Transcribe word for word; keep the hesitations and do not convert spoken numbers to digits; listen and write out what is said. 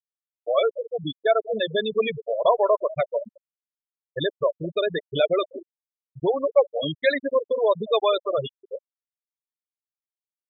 ବୟସକୁ ବିଚାରକୁ ନେବେନି ବୋଲି ବଡ଼ ବଡ଼ କଥା କହନ୍ତି, ହେଲେ ପ୍ରକୃତରେ ଦେଖିଲା ବେଳକୁ ଯୋଉ ଲୋକ ପଇଁଚାଳିଶ ବର୍ଷରୁ ଅଧିକ ବୟସ ରହିଥିବ